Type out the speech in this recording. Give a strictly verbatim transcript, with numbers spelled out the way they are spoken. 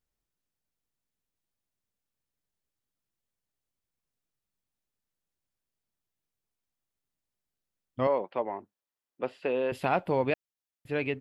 اه طبعا. بس ساعات هو بيعمل كتيرة جدا.